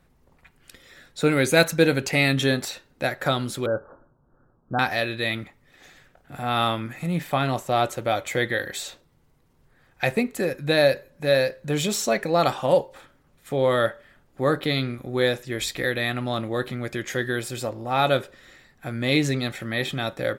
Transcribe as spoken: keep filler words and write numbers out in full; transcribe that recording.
So anyways, that's a bit of a tangent that comes with not editing. Um, any final thoughts about triggers? I think that, that, that there's just like a lot of hope for working with your scared animal and working with your triggers. There's a lot of amazing information out there.